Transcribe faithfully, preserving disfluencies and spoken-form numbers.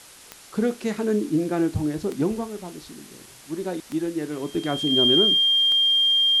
그렇게 하는 인간을 통해서 영광을 받으시는 거예요. 우리가 이런 예를 어떻게 할 수 있냐면은